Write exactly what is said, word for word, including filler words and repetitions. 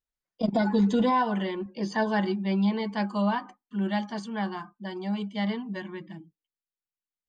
Eta kultura horren ezaugarri behinenetako bat pluraltasuna da Dañobeitiaren berbetan.